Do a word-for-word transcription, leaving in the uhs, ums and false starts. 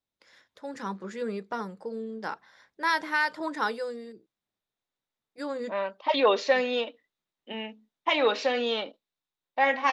通常不是用于办公的，那它通常用于用于嗯，它有声音，嗯，它有声音，但是它